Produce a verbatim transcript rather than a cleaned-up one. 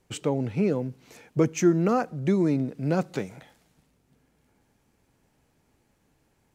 on Him, but you're not doing nothing.